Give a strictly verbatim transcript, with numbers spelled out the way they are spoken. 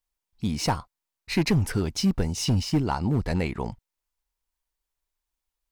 以下是政策基本信息栏目的内容。